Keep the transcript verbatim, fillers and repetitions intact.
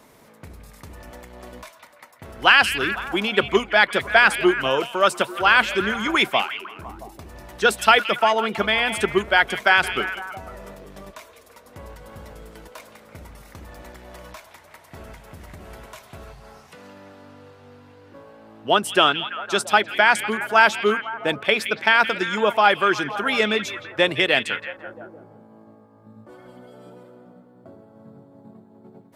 Lastly, we need to boot back to fast boot mode for us to flash the new U E F I. Just type the following commands to boot back to fast boot. Once done, just type fast boot flash boot, then paste the path of the U E F I version three image, then hit enter.